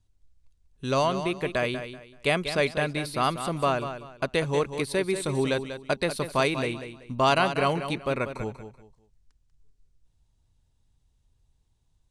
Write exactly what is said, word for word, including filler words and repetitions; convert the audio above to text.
ਲੌਂਗ ਦੀ ਕਟਾਈ, ਕੈਂਪ-ਸਾਈਟਾਂ ਦੀ ਸਾਂਭ-ਸੰਭਾਲ ਅਤੇ ਹੋਰ ਕਿਸੇ ਵੀ ਸਹੂਲਤ ਅਤੇ ਸਫ਼ਾਈ ਲਈ ਬਾਰਾਂ ਗਰਾਊਂਡਕੀਪਰ ਰੱਖੋ।